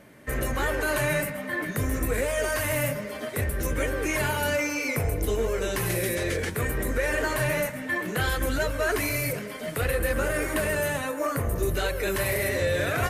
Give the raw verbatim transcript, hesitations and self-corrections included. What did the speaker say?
ಬರೆದೆ ಬರೆಯುವೆ ಒಂದು ದಾಖಲೆ